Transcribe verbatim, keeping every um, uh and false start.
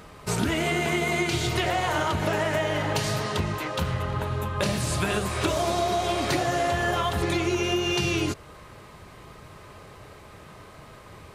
Das Licht der Welt, es wird dunkel auf die